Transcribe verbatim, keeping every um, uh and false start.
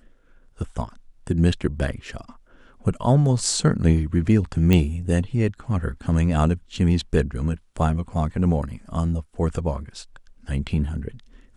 The thought that Mister Bagshaw would almost certainly reveal to me that he had caught her coming out of Jimmy's bedroom at five o'clock in the morning on the fourth of August, nineteen hundred,